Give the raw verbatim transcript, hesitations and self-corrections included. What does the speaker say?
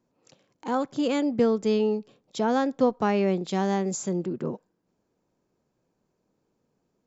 L K N Building Jalan Toa Payoh and Jalan Sendudok